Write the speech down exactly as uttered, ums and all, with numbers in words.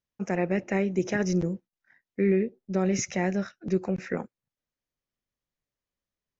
à la bataille des Cardinaux, le dans l'escadre de Conflans.